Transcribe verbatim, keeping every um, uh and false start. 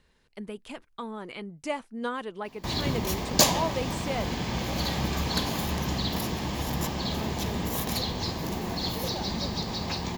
And they kept on, and Death nodded like a Chinaman to all they said.